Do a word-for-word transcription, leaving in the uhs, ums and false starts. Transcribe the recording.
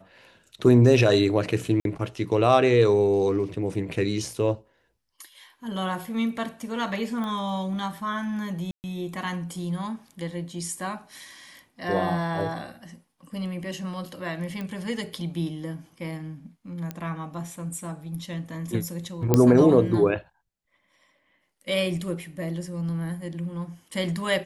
Tu invece hai qualche film in particolare o l'ultimo film che hai visto? Allora, film in particolare, beh, io sono una fan di Tarantino, del regista, Wow. eh, quindi mi piace molto, beh, il mio film preferito è Kill Bill, che è una trama abbastanza avvincente, nel Il senso che c'è questa volume uno o donna, due? e il due è più bello secondo me dell'uno, cioè il due